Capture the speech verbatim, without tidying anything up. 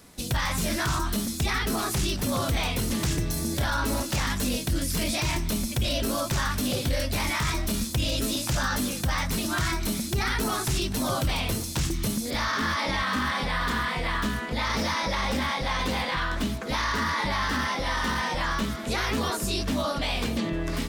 Passionnant, bien construit, promène. Dans mon quartier, tout ce que j'aime, c'est des beaux parcs et le canal, des histoires du patrimoine, bien construit, promène. La la la la, la la la la la la la, la la la la, bien construit, promène.